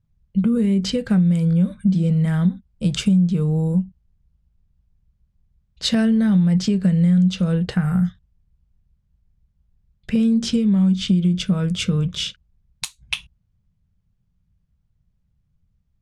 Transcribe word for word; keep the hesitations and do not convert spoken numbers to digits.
Dwe tye ka menyo dye nam icwiny dye wor cal nam ma tye ka nen col tar piny tye ma ocido col cuc.